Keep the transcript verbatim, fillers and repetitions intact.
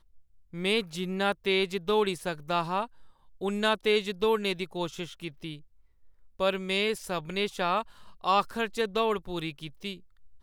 में जिन्ना तेज दौड़ी सकदा हा उन्ना तेज दौड़ने दी कोशश कीती पर में सभनें शा आखर च दौड़ पूरी कीती।